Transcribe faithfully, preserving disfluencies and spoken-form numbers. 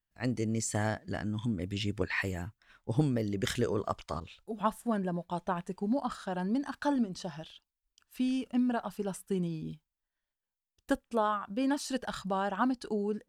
عند النساء لأنه هم بيجيبوا الحياة وهم اللي بيخلقوا الأبطال. وعفواً لمقاطعتك، ومؤخراً من أقل من شهر في امرأة فلسطينية تطلع بنشرة أخبار عم تقول